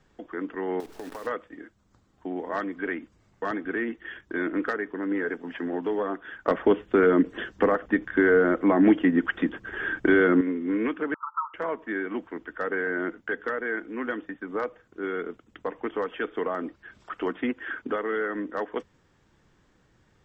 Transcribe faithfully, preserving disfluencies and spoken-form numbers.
Pentru comparație cu ani grei, cu ani grei în care economia Republicii Moldova a fost practic la muchie de cuțit. Nu trebuie și alte lucruri pe care, pe care nu le-am sesizat pe parcursul acestor ani cu toții, dar au fost